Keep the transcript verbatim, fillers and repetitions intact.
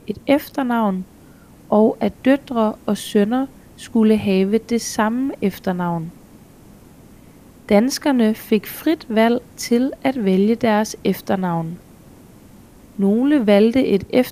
et efternavn, og at døtre og sønner skulle have det samme efternavn. Danskerne fik frit valg til at vælge deres efternavn. Nogle valgte et efternavn